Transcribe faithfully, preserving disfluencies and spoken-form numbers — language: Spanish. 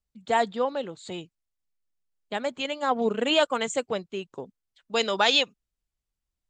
Ya yo me lo sé. Ya me tienen aburrida con ese cuentico. Bueno, vaya,